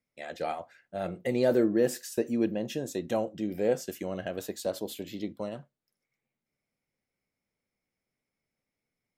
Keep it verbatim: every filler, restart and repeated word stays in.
agile. Um, any other risks that you would mention? Say, don't do this if you want to have a successful strategic plan?